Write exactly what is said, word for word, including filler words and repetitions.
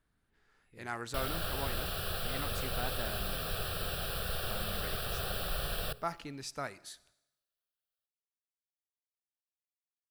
in Arizona. How are you? Yeah, not too bad. Um, I'm ready for Saturday. Back in the States,